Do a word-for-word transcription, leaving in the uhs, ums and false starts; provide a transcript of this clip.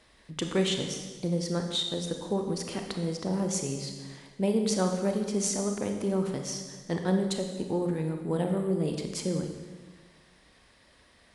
Dubricius, inasmuch as the court was kept in his diocese, made himself ready to celebrate the office, and undertook the ordering of whatever related to it.